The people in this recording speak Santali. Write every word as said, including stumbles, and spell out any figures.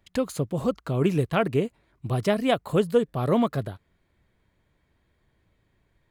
ᱥᱴᱚᱠ ᱥᱚᱯᱚᱦᱚᱫ ᱠᱟᱹᱣᱰᱤ ᱞᱮᱛᱟᱲ ᱜᱮ ᱵᱟᱡᱟᱨ ᱨᱮᱭᱟᱜ ᱠᱷᱚᱡ ᱫᱚᱭ ᱯᱟᱨᱚᱢ ᱟᱠᱟᱫᱟ ᱾